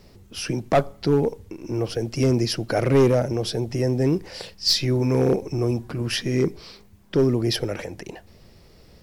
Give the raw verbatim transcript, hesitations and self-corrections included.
su impacto no se entiende y su carrera no se entienden si uno no incluye todo lo que hizo en Argentina.